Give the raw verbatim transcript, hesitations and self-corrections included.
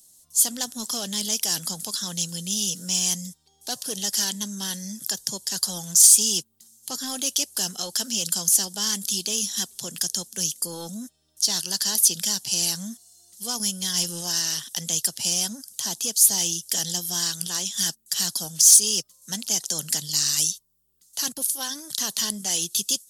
สำหรับหัวข้อในรายการของพวกเฮาในมื้อนี้แมนปรับขึ้นราคาน้ำมันกระทบค่าของชีพพวกเฮาได้เก็บกำเอาคำเห็นของชาวบ้านที่ได้รับผลกระทบโดยโกงจากราคาสินค้าแพงว่าง่ายๆว่าอันใดก็แพงถ้าเทียบใส่กันระหว่างรายรับค่าของชีพมันแตกต่างกันหลายท่านผู้ฟังถ้าท่านใดที่ติด